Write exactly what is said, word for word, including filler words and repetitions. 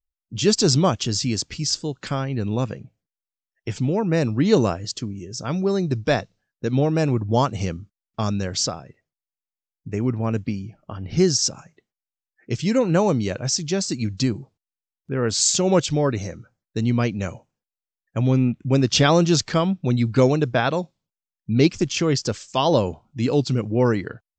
just as much as he is peaceful, kind, and loving. If more men realized who he is, I'm willing to bet that more men would want him on their side. They would want to be on his side. If you don't know him yet, I suggest that you do. There is so much more to him than you might know. And when, when the challenges come, when you go into battle, make the choice to follow the ultimate warrior